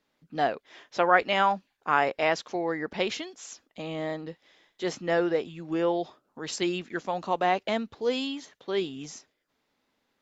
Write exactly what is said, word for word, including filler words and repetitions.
No. So right now, I ask for your patience and just know that you will receive your phone call back. And please, please